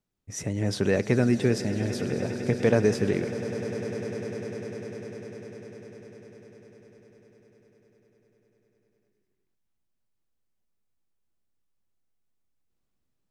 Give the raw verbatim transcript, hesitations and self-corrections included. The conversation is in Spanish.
Ese año de soledad. ¿Qué te han dicho de ese año de soledad? ¿Qué esperas de ese libro?